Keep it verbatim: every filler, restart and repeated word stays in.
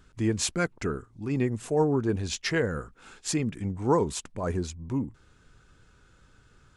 The inspector, leaning forward in his chair, seemed engrossed by his boot.